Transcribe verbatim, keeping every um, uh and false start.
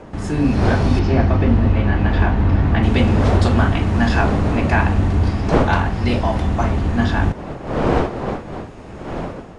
ซึ่งคุณพิชยาก็เป็นหนึ่งในนั้นนะครับอันนี้เป็นจดหมายนะครับในการเลย์ออฟออกไปนะครับ